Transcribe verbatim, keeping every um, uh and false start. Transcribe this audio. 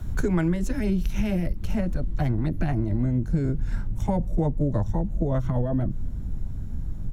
คือมันไม่ใช่แค่แค่จะแต่งไม่แต่งอย่างมึงคือครอบครัวกูกับครอบครัวเขาว่าแบบ